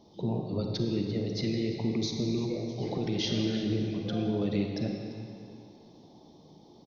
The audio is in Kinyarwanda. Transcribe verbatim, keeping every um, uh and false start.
ko abaturage bakeneye ko ruswa no gukoresha nabi umutungo wa Leta